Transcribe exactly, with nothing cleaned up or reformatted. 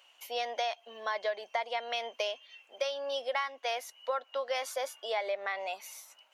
Desciende mayoritariamente de inmigrantes portugueses y alemanes.